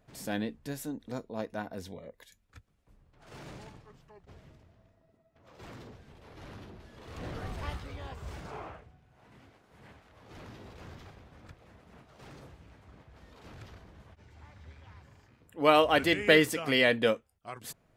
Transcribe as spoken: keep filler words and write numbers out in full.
And it doesn't look like that has worked. Well, I did basically end up